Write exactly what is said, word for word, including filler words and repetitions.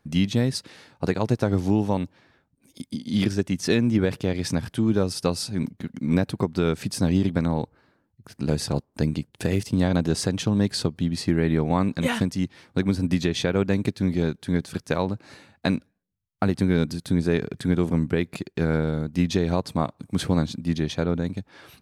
D J's, had ik altijd dat gevoel van, hier zit iets in, die werken ergens naartoe. Dat is, dat is net ook op de fiets naar hier. Ik ben al, ik luister al denk ik vijftien jaar naar de Essential Mix op B B C Radio one. En ja. ik vind die, want ik moest aan D J Shadow denken toen je, toen je het vertelde. En allee, toen, je, toen, je zei, toen je het over een break uh, D J had, maar ik moest gewoon aan D J Shadow denken.